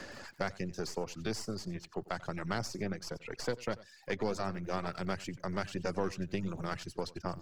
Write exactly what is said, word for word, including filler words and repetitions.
back into social distance, and you have to put back on your mask again, et cetera, et cetera. It goes on and on. I'm actually, I'm actually diverging at Dingle when I'm actually supposed to be talking.